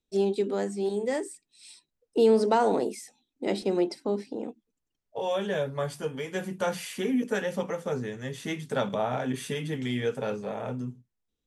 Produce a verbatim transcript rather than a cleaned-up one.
de boas-vindas e uns balões. Eu achei muito fofinho. Olha, mas também deve estar cheio de tarefa para fazer, né? Cheio de trabalho, cheio de e-mail atrasado.